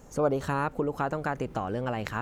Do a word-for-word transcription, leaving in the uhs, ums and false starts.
สวัสดีครับคุณลูกค้าต้องการติดต่อเรื่องอะไรครับ